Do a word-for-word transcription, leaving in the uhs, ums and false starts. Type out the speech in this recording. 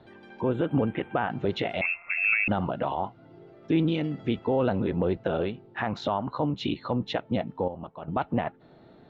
Cô rất muốn kết bạn với trẻ em nằm ở đó. Tuy nhiên vì cô là người mới tới, hàng xóm không chỉ không chấp nhận cô mà còn bắt nạt